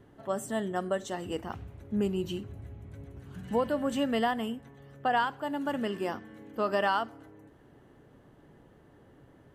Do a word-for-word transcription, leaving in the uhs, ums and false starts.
Personal number चाहिए था। Mini जी, वो तो मुझे मिला नहीं, पर आपका नंबर मिल गया। तो अगर आप